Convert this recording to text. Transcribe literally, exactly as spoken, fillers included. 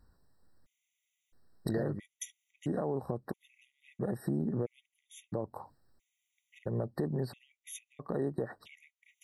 جاي في أول خط بقى فيه صداقة. لما بتبني صداقة يجي يحكي